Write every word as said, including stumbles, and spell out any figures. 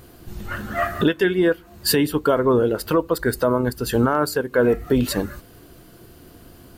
Letelier se hizo cargo de las tropas que estaban estacionadas cerca de Pilsen.